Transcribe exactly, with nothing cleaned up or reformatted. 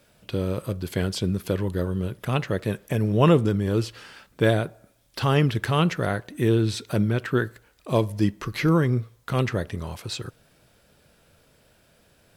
uh, of defense in the federal government contract. And, and one of them is that time to contract is a metric of the procuring contracting officer.